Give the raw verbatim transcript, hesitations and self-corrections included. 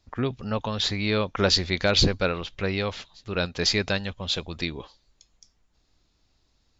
El club no consiguió clasificarse para los play-off durante siete años consecutivos.